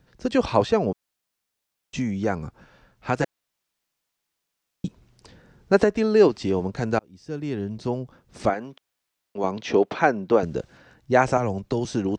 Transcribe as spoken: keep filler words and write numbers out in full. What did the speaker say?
这就好像我句一样啊，他在那在第六节，我们看到以色列人中凡王求判断的，押沙龙都是如